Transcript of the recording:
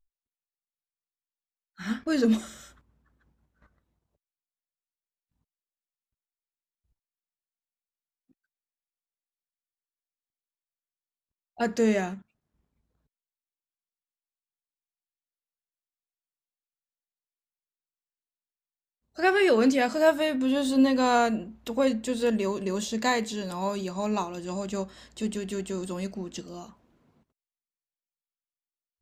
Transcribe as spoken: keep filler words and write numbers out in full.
啊？为什么？啊，对呀。喝咖啡有问题啊！喝咖啡不就是那个会就是流流失钙质，然后以后老了之后就就就就就容易骨折。